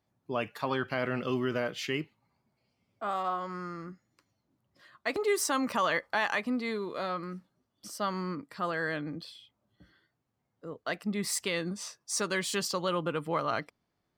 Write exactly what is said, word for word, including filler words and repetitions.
like color pattern over that shape? Um, I can do some color. I, I can do um some color and I can do skins. So there's just a little bit of warlock.